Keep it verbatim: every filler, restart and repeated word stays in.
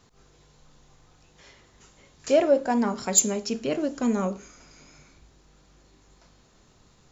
первый канал хочу найти первый канал